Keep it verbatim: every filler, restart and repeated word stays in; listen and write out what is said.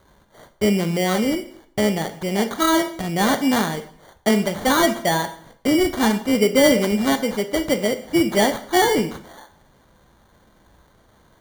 In the morning, and at dinner time, and at night. And besides that, any time through the day when he happens to think of it, he just prays.